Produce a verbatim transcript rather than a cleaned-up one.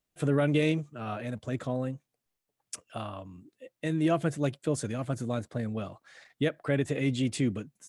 for the run game uh, and the play calling. Um, and the offensive, like Phil said, the offensive line is playing well. Yep, credit to A G too, but